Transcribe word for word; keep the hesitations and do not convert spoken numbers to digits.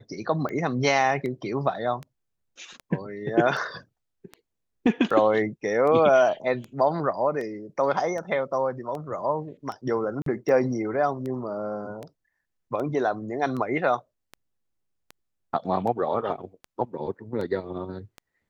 chỉ có Mỹ tham gia kiểu kiểu vậy không? Rồi uh, rồi kiểu uh, em bóng rổ thì tôi thấy theo tôi thì bóng rổ mặc dù là nó được chơi nhiều đấy không, nhưng mà vẫn chỉ là những anh Mỹ thôi. Thật mà bóng rổ là bóng rổ cũng là do